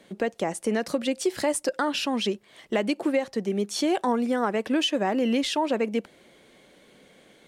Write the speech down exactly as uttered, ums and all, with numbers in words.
podcast et notre objectif reste inchangé, la découverte des métiers en lien avec le cheval et l'échange avec des